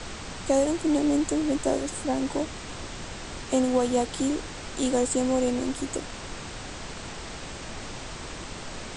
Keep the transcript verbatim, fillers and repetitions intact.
Quedaron finalmente enfrentados Franco en Guayaquil y García Moreno en Quito.